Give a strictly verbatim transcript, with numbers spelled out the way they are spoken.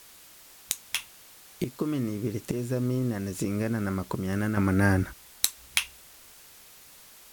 ikumi n'ibiri teeza amaina nizingana na makumi ana na munaana.